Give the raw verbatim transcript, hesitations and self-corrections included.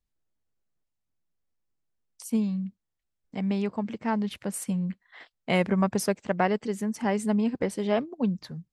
Sim, é meio complicado, tipo assim, é, para uma pessoa que trabalha trezentos reais na minha cabeça já é muito.